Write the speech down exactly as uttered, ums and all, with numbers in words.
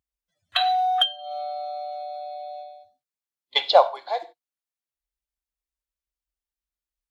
Kính chào quý khách.